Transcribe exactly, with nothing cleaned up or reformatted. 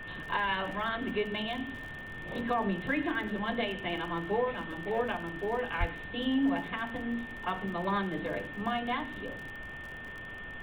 Uh, Ron's a good man. He called me three times in one day saying, I'm on board, I'm on board, I'm on board. I've seen what happens up in Milan, Missouri. My nephew